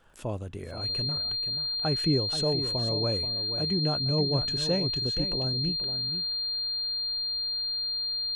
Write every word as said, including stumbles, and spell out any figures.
Father dear, I cannot. I feel so far away. I do not know what to say to the people I meet.